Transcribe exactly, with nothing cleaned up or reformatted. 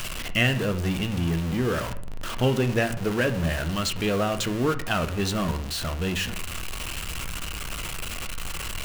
and of the Indian Bureau, holding that the red man must be allowed to work out his own salvation.